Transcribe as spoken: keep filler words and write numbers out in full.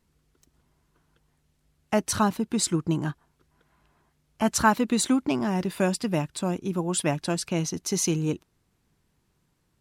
At træffe beslutninger. At træffe beslutninger er det første værktøj i vores værktøjskasse til selvhjælp.